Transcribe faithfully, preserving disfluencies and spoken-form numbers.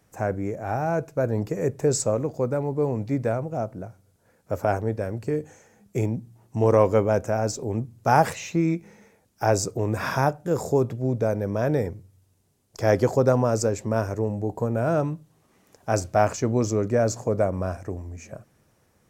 طبیعت، برای اینکه اتصال خودم رو به اون دیدم قبلا و فهمیدم که این مراقبت از اون بخشی از اون حق خود بودن منه که اگه خودم رو ازش محروم بکنم از بخش بزرگی از خودم محروم میشم.